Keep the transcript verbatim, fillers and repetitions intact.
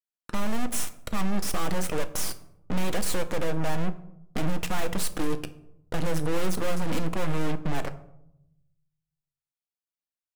Conrad's tongue sought his lips, made a circuit of them, and he tried to speak, but his voice was an incoherent mutter.